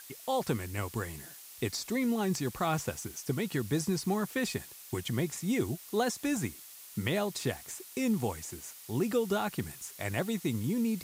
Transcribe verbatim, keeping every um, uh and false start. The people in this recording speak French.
The ultimate no-brainer. It streamlines your processes to make your business more efficient, which makes you less busy. Mail checks, invoices, legal documents, and everything you need